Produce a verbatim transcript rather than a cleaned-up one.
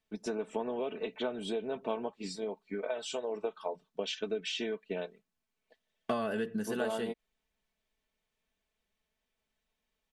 bir telefonu var. Ekran üzerinden parmak izni okuyor. En son orada kaldık. Başka da bir şey yok yani. Aa evet, Bu mesela da şey hani